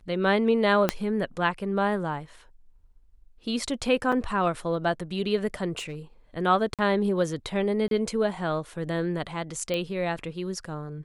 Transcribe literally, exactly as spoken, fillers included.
They mind me now of him that blackened my life. He used to take on powerful about the beauty of the country, and all the time he was a turnin' it into a hell for them that had to stay here after he was gone.